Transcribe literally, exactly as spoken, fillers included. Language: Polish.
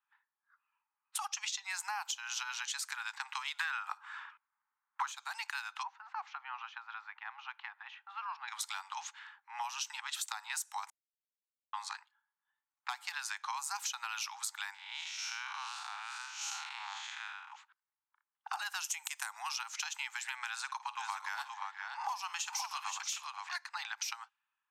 Co oczywiście nie znaczy, że życie z kredytem to idylla. Posiadanie kredytów zawsze wiąże się z ryzykiem, że kiedyś, z różnych względów, możesz nie być w stanie spłacać zobowiązań. Takie ryzyko zawsze należy uwzględnić, ale też dzięki temu, że wcześniej weźmiemy ryzyko pod uwagę, możemy się przygotować w jak najlepszym